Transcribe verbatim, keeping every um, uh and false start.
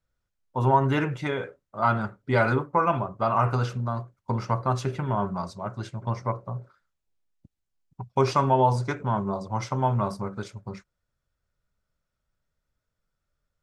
O zaman derim ki yani bir yerde bir problem var. Ben arkadaşımdan konuşmaktan çekinmemem lazım. Arkadaşımla konuşmaktan hoşlanmamazlık etmemem lazım. Hoşlanmam lazım arkadaşımla konuşmak.